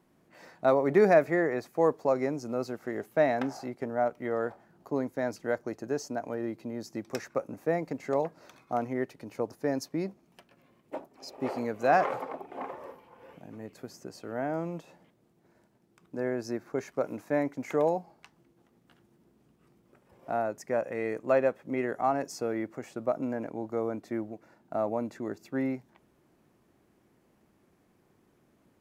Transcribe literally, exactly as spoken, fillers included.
Uh, what we do have here is four plugins, and those are for your fans. You can route your cooling fans directly to this, and that way you can use the push button fan control on here to control the fan speed. Speaking of that, I may twist this around. There's the push button fan control. Uh, it's got a light up meter on it, so you push the button and it will go into uh, one, two, or three